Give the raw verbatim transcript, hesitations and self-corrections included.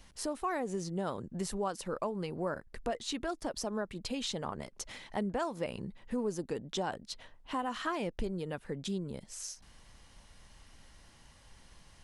So far as is known, this was her only work, but she built up some reputation on it, and Belvane, who was a good judge, had a high opinion of her genius.